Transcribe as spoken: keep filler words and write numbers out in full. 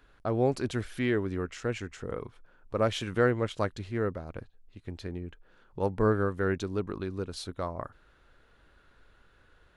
"I won't interfere with your treasure trove, but I should very much like to hear about it," he continued, while Burger very deliberately lit a cigar.